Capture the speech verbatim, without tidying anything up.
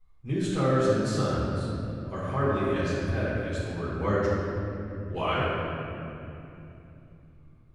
New stars and suns are hardly as emphatic as the word margarine. Why?